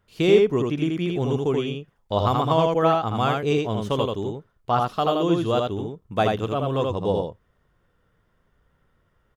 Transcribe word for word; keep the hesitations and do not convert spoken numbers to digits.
সেই প্ৰতিলিপি অনুসৰি অহা মাহৰ পৰা আমাৰ এই অঞ্চলতো পাঠশালালৈ যোৱাটো বাধ্যতামূলক হ'ব।